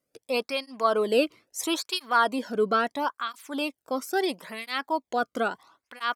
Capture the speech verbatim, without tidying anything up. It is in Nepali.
एटेनबरोले सृष्टिवादीहरूबाट आफूले कसरी घृणाको पत्र प्राप्त